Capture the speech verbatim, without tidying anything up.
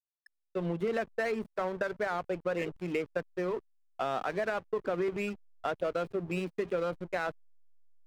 तो मुझे लगता है इस काउंटर पे आप एक बार एंट्री ले सकते हो। अ, अगर आपको कभी भी अ, चौदह सौ बीस से चौदह सौ के आस